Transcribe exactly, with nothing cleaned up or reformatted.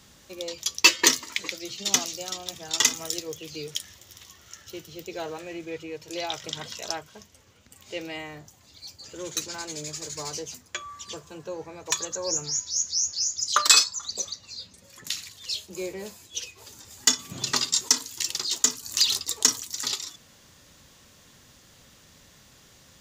गए तो विष्णु आंदे उन्होंने कहना मम्मा जी रोटी दिओ छेती छेती कर ला मेरी बेटी उत्थे लिया के हर्षा रख तो मैं रोटी बनानी है। फिर बाद बर्तन धो के मैं कपड़े धो लवां जेड़े